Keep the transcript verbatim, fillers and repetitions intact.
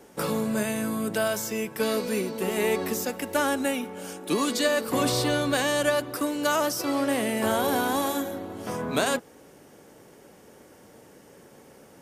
मैं उदासी कभी देख सकता नहीं, तुझे खुश मैं रखूंगा सोने आ मैं